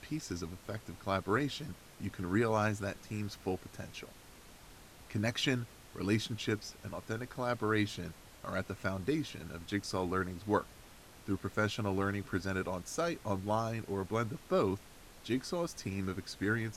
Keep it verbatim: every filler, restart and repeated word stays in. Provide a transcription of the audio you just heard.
pieces of effective collaboration, you can realize that team's full potential. Connection, relationships, and authentic collaboration are at the foundation of Jigsaw Learning's work. Through professional learning presented on-site, online, or a blend of both, Jigsaw's team of experienced